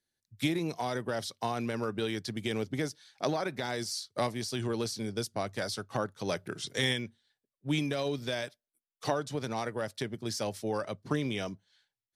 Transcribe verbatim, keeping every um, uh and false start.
getting autographs on memorabilia to begin with, because a lot of guys, obviously, who are listening to this podcast are card collectors. And we know that cards with an autograph typically sell for a premium.